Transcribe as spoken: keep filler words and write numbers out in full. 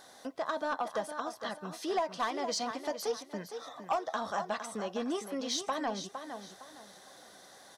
aber auf das Auspacken vieler kleiner Geschenke verzichten. Und auch Erwachsene genießen die Spannung.